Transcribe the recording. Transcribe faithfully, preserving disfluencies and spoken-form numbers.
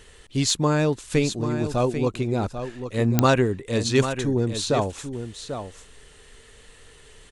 He smiled faintly smiled without faintly looking up without looking and up, muttered as and if muttered to himself, as if to himself,